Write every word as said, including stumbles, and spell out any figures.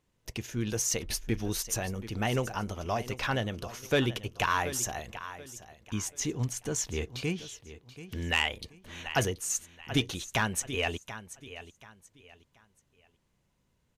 Gefühl, das Selbstbewusstsein und die Meinung anderer Leute kann einem doch völlig egal sein. Ist sie uns das wirklich? Nein. Also jetzt wirklich ganz ehrlich.